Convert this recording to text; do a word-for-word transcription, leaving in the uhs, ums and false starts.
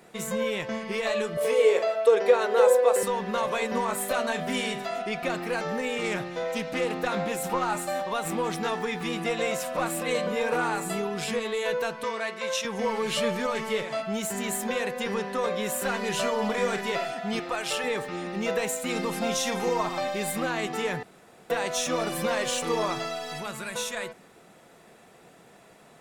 Жизни и о любви, только она способна войну остановить. И как родные, теперь там без вас. Возможно, вы виделись в последний раз. Неужели это то, ради чего вы живете? Нести смерти в итоге сами же умрете, не пожив, не достигнув ничего. И знаете, да черт знает что. Возвращать